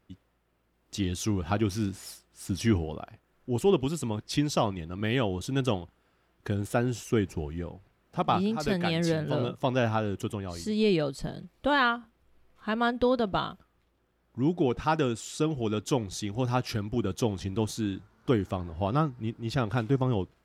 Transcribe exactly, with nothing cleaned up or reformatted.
结束了，他就是死死去活来。我说的不是什么青少年的，没有，我是那种可能三十岁左右，他把他的感情 放, 放在他的最重要一，事业有成，对啊，还蛮多的吧。如果他的生活的重心或他全部的重心都是对方的话，那你你想想看，对方有